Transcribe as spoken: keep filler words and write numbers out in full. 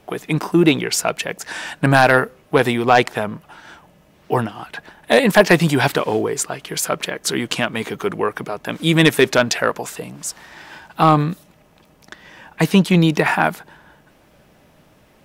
with, including your subjects, no matter whether you like them or not. In fact, I think you have to always like your subjects, or you can't make a good work about them, even if they've done terrible things. Um, I think you need to have